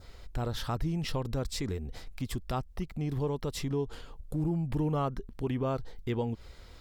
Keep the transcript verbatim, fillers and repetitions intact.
তারা স্বাধীন সর্দার ছিলেন, কিছু তাত্ত্বিক নির্ভরতা ছিল কুরুম্ব্রুনাদ পরিবার এবং